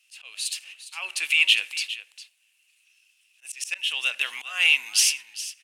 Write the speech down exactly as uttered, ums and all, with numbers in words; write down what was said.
host out of Egypt. It's essential that their minds